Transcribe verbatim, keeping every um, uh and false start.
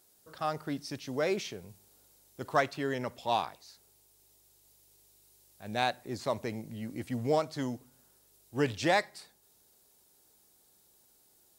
concrete situation, the criterion applies. And that is something you, if you want to reject